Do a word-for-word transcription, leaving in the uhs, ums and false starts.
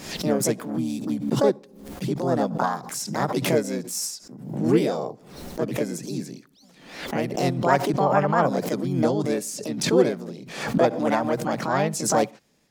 You know, it's like we, we put people in a box, not because it's real, but because it's easy. Right? And black people are a model. Like, we know this intuitively. But when I'm with my clients, it's like,